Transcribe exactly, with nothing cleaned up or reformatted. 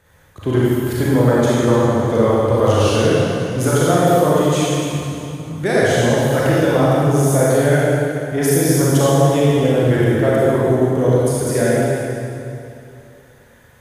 który w tym momencie kroku towarzyszy i zaczynamy wchodzić, wiesz, no, w takie tematy w zasadzie jesteś zmęczony, nie energetyka, tylko kup produkt specjalny